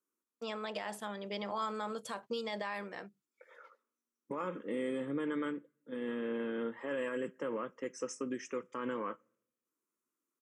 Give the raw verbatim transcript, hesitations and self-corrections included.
yanına gelsem hani beni o anlamda tatmin eder mi? Var. E, hemen hemen e, her eyalette var. Texas'ta da üç dört tane var.